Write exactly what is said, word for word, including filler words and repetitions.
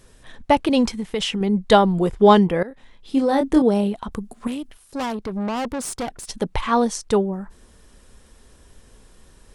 Beckoning to the fisherman, dumb with wonder, he led the way up a great flight of marble steps to the palace door.